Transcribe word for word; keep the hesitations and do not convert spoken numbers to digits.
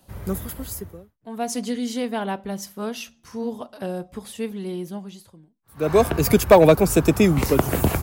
Non, franchement, je sais pas. On va se diriger vers la place Foch pour euh, poursuivre les enregistrements. Tout d'abord, est-ce que tu pars en vacances cet été ou pas ?